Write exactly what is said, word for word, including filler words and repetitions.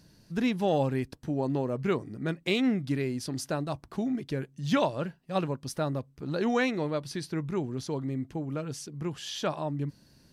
aldrig varit på Norra Brunn, men en grej som stand-up-komiker gör, jag har aldrig varit på stand-up, jo en gång var jag på Syster och Bror och såg min polares brorsa Ambien